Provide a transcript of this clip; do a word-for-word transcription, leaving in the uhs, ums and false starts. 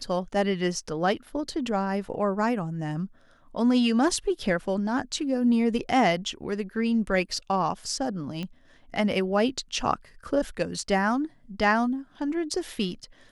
so that it is delightful to drive or ride on them, only you must be careful not to go near the edge where the green breaks off suddenly and a white chalk cliff goes down, down hundreds of feet